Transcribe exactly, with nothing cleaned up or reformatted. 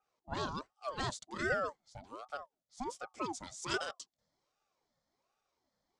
Well, it must be, said Rico, since the princess said it.